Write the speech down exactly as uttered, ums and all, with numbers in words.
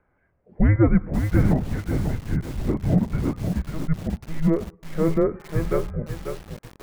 Juega Deportes, el presentador de la Comisión Deportiva Chala Chala Chala.